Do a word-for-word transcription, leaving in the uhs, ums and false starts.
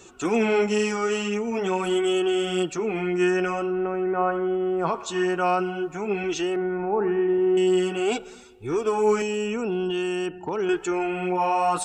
중기의 운요잉이니 중기는 의명이 합실한 중심 원리니 유도의 윤집 골중과